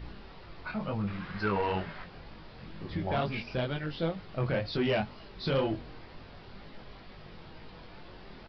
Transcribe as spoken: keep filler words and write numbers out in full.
I don't know when Zillow was two thousand seven launched. Or so. Okay, so yeah, so